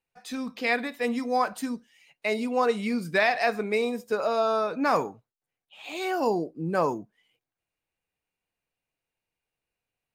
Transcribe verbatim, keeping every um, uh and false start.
two candidates and you want to and you want to use that as a means to uh no. Hell no.